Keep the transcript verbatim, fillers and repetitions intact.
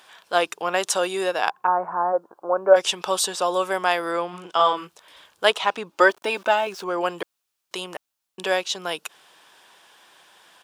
Like, when I tell you that I had One Direction posters all over my room, um, like, happy birthday bags were One Direction themed One Direction, like,